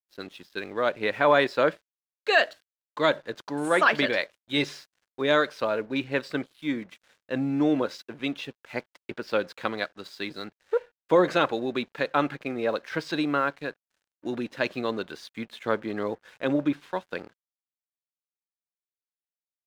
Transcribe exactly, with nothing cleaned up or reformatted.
since she's sitting right here. How are you, Soph? Good. Great. It's great excited. to be back. Yes, we are excited. We have some huge, enormous, adventure-packed episodes coming up this season. For example, we'll be p- unpicking the electricity market, we'll be taking on the disputes tribunal, and we'll be frothing